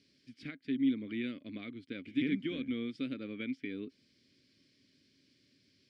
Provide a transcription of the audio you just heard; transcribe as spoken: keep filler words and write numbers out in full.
Tak til Emil og Maria og Markus der. Hvis de ikke havde gjort noget, så havde der været vandskade.